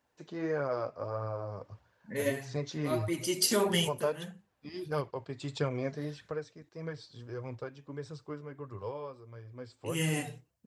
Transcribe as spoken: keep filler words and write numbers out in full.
que a, a, a gente É, sente o apetite aumenta, vontade né? de. Não, o apetite aumenta e a gente parece que tem mais vontade de comer essas coisas mais gordurosas, mais, mais fortes, né? É.